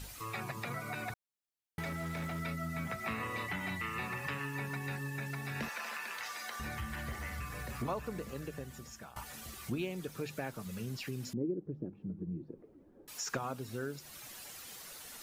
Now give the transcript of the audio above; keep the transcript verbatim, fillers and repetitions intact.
Welcome to In Defense of Ska. We aim to push back on the mainstream's negative perception of the music. Ska deserves